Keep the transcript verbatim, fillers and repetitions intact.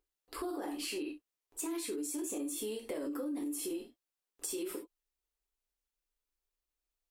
托管室、家属休闲区等功能区，祈福。